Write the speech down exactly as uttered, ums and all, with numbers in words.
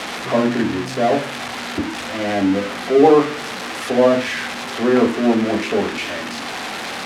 cartridge itself, and four flush, three or four more storage tanks.